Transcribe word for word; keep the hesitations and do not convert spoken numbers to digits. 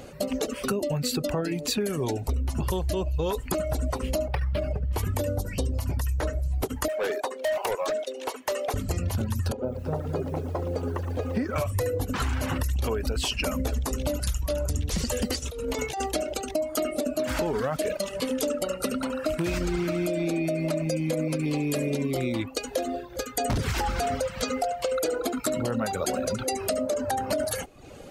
Goat wants to party too. Oh, oh, oh. Wait, hold on. Yeah. Oh wait, that's jump. Oh, rocket. Whee! Where am I gonna land?